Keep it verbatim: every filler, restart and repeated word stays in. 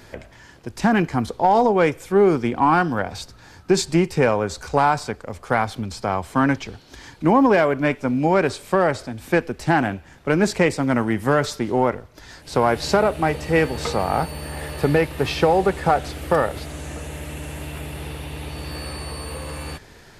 The tenon comes all the way through the armrest. This detail is classic of Craftsman-style furniture. Normally I would make the mortise first and fit the tenon, but in this case I'm going to reverse the order. So I've set up my table saw to make the shoulder cuts first.